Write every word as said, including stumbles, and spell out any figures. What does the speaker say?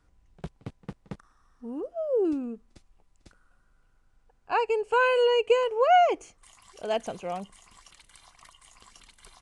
Ooh. I can finally get wet! Oh, that sounds wrong.